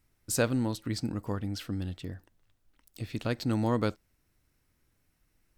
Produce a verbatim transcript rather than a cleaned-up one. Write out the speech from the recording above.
seven most recent recordings from Minute Year. If you'd like to know more about